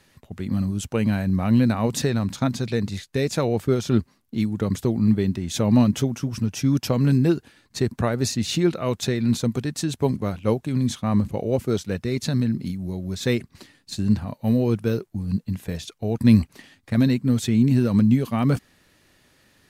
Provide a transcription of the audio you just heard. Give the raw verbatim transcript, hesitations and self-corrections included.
Problemerne udspringer af en manglende aftale om transatlantisk dataoverførsel. E U-domstolen vendte i sommeren to tusind og tyve tomlen ned til Privacy Shield-aftalen, som på det tidspunkt var lovgivningsramme for overførsel af data mellem E U og U S A. Siden har området været uden en fast ordning. Kan man ikke nå til enighed om en ny ramme